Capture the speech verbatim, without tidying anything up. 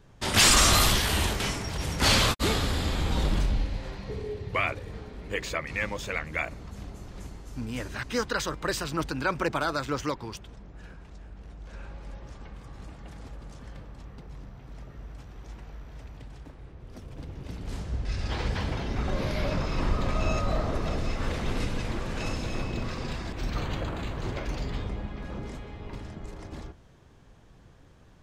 Vale, examinemos el hangar. Mierda, ¿qué otras sorpresas nos tendrán preparadas los Locust?